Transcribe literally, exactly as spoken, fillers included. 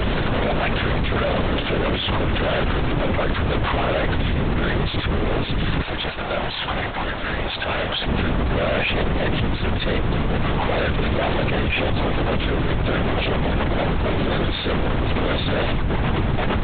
electric drill, Phillips screwdriver, apart from the product, various tools, such as the metal scraper and various types, brush and adhesive tape, required for the applications of the material damage of the U S A.